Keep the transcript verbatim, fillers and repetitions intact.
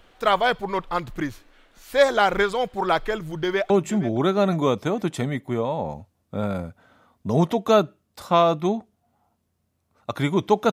travaille pour notre entreprise. C'est la raison pour laquelle vous devez. 어, 좀 오래 가는 것 같아요. 더 재밌고요. 예. 너무 똑같아도 아 그리고 똑같